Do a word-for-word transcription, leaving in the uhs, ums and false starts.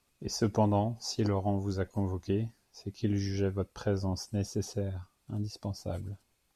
Et cependant, si Laurent vous a convoqué, c'est qu'il jugeait votre présence nécessaire, indispensable.